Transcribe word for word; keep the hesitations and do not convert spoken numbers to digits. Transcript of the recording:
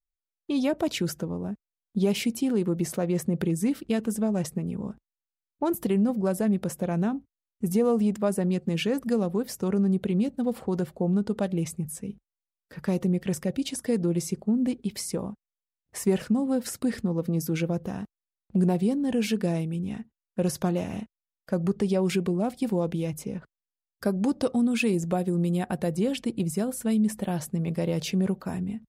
И я почувствовала. Я ощутила его бессловесный призыв и отозвалась на него. Он, стрельнув глазами по сторонам, сделал едва заметный жест головой в сторону неприметного входа в комнату под лестницей. Какая-то микроскопическая доля секунды, и все. Сверхновая вспыхнула внизу живота, мгновенно разжигая меня, распаляя, как будто я уже была в его объятиях. Как будто он уже избавил меня от одежды и взял своими страстными горячими руками.